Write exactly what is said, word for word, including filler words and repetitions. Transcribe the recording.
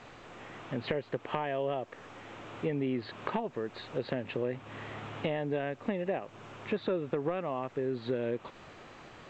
and starts to pile up in these culverts, essentially, and uh, clean it out, just so that the runoff is uh,